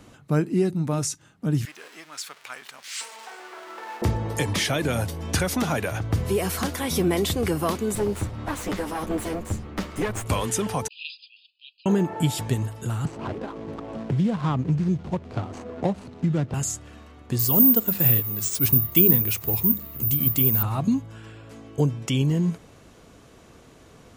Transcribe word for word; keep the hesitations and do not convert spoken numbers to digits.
weil irgendwas, weil ich wieder irgendwas verpeilt habe. Entscheider treffen Heider. Wie erfolgreiche Menschen geworden sind, was sie geworden sind. Jetzt bei uns im Podcast. Ich bin Lars Heider. Wir haben in diesem Podcast oft über das besondere Verhältnis zwischen denen gesprochen, die Ideen haben, und denen,